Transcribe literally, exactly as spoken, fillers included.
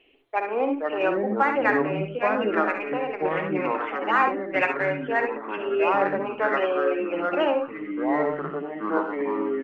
También se ocupa de la prevención y tratamiento de la enfermedad en general, de la prevención y tratamiento del estrés,